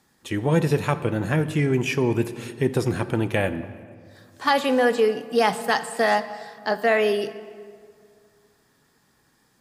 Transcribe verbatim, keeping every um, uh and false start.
Why does it happen, and how do you ensure that it doesn't happen again? Powdery mildew, yes, that's a, a very